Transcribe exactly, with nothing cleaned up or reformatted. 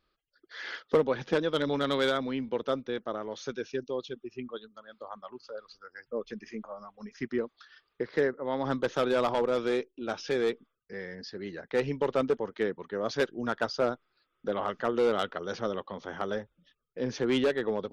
Bueno, pues este año tenemos una novedad muy importante para los setecientos ochenta y cinco ayuntamientos andaluces, los setecientos ochenta y cinco municipios, que es que vamos a empezar ya las obras de la sede eh, en Sevilla, que es importante, ¿por qué? Porque va a ser una casa de los alcaldes, de la alcaldesa, de los concejales en Sevilla, que como te